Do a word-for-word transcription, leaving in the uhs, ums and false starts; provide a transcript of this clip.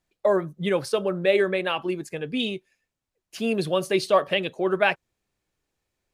or, you know, someone may or may not believe it's going to be, teams, once they start paying a quarterback